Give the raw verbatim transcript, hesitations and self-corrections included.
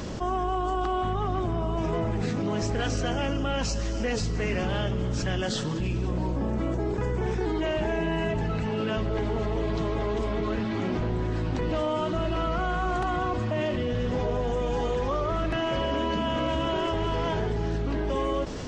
Nuestras almas de esperanza las unió el amor, todo lo perdona.